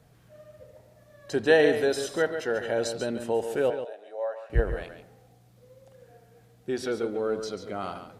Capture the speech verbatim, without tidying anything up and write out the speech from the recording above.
Today this scripture has been fulfilled in your hearing. These are the words of God.